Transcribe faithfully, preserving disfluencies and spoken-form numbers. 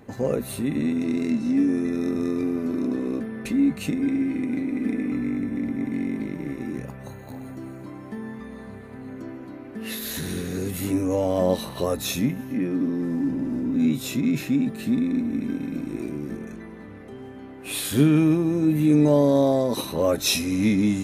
はちじゅっぴき。羊がはちじゅういちひき。羊がはちじゅう